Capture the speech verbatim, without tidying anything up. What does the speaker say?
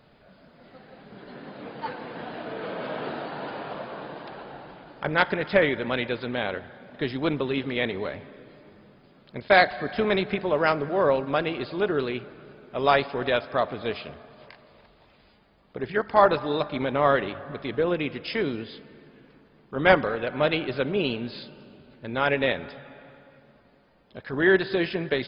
I'm not going to tell you that money doesn't matter, because you wouldn't believe me anyway. In fact, for too many people around the world, money is literally a life or death proposition. But if you're part of the lucky minority with the ability to choose, remember that money is a means and not an end. A career decision based